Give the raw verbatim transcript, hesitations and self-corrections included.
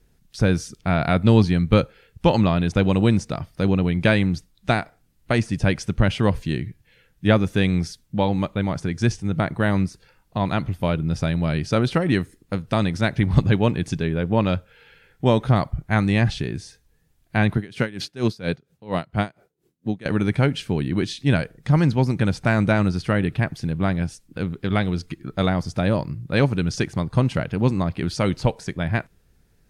says uh, ad nauseum. But bottom line is they want to win stuff. They want to win games. That basically takes the pressure off you. The other things, while they might still exist in the backgrounds, aren't amplified in the same way. So Australia have, have done exactly what they wanted to do. They won a World Cup and the Ashes, and Cricket Australia have still said, all right, Pat, we'll get rid of the coach for you, which, you know, Cummins wasn't going to stand down as Australia captain if Langer, if Langer was allowed to stay on. They offered him a six-month contract. It wasn't like it was so toxic they had.